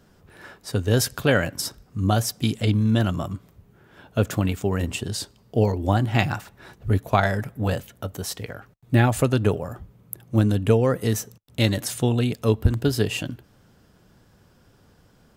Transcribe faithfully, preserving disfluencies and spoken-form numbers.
So this clearance must be a minimum of twenty-four inches, or one half the required width of the stair. Now for the door. When the door is in its fully open position,